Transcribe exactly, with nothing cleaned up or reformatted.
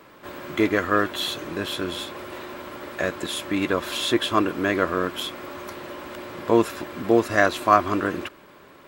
gigahertz. This is at the speed of six hundred megahertz. Both both has five hundred